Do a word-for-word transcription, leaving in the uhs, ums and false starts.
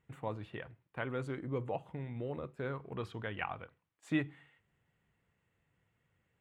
vor sich her, teilweise über Wochen, Monate oder sogar Jahre. Sie